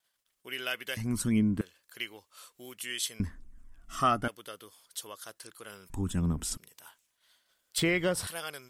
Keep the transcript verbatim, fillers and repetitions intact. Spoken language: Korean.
우리 라비다 행성인들 그리고 우주의 신 하다보다도 저와 같을 거라는 보장은 없습니다. 제가 사랑하는